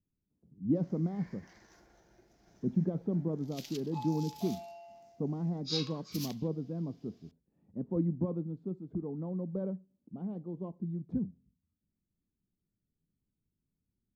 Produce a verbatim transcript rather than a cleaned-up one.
Yes, a massa. But you got some brothers out there, they're doing it too. So my hat goes off to my brothers and my sisters. And for you brothers and sisters who don't know no better, my hat goes off to you too.